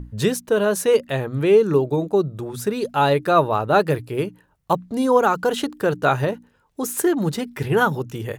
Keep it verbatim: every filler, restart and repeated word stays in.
जिस तरह से एमवे लोगों को दूसरी आय का वादा करके अपनी ओर आकर्षित करता है, उससे मुझे घृणा होती है।